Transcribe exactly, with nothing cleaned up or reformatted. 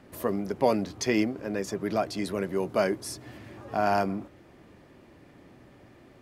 from the Bond team, and they said, we'd like to use one of your boats. Um,